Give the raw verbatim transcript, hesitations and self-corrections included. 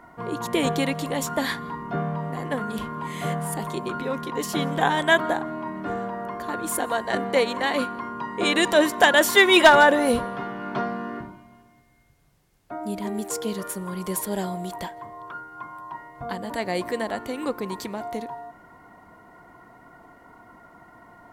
生きていける気がした。なのに先に病気で死んだあなた。神様なんていない。いるとしたら趣味が悪い。睨みつけるつもりで空を見た。あなたが行くなら天国に決まってる。